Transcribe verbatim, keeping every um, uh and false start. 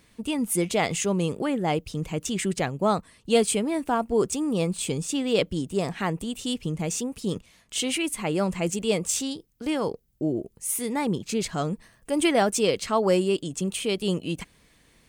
电子展说明未来平台技术展望，也全面发布今年全系列笔电和 D T 平台新品，持续采用台积电七、六、五、四奈米制程。根据了解，超微也已经确定与